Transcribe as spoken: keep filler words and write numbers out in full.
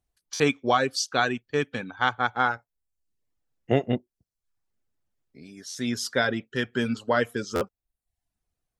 Take wife Scottie Pippen. Ha ha ha. Mm-mm. You see, Scottie Pippen's wife is up